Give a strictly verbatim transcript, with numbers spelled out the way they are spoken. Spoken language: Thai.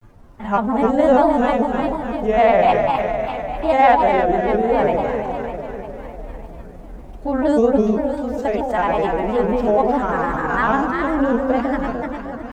ทำให้เรื่องมันแย่แย่ไปเรื่อยๆคุณลืมสติใจลืมโทรหาลืมไปหา